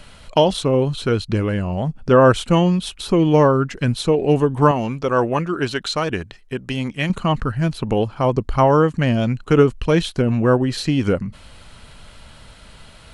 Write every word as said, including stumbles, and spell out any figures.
Also, says De Leon, there are stones so large and so overgrown that our wonder is excited, it being incomprehensible how the power of man could have placed them where we see them.